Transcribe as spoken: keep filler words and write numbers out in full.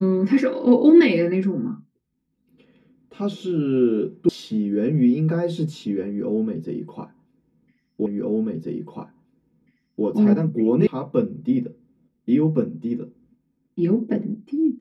嗯，它是欧欧美的那种吗？它是起源于，应该是起源于欧美这一块，于欧美这一块，我猜，哦，但国内它本地的也有本地的。有本地